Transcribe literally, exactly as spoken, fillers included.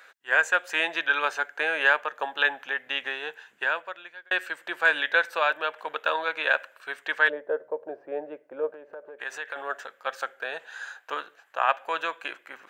यहाँ से आप सीएनजी डलवा सकते हैं। यहाँ पर कंप्लेन प्लेट दी गई है, यहाँ पर लिखा गया है पचपन लीटर। तो आज मैं आपको बताऊंगा कि आप पचपन लीटर को अपने सीएनजी किलो के हिसाब से कैसे कन्वर्ट कर सकते हैं। तो तो आपको जो